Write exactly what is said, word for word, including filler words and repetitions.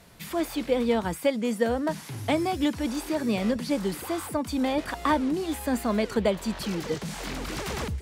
fois supérieure à celle des hommes, un aigle peut discerner un objet de seize centimètres à mille cinq cents mètres d'altitude.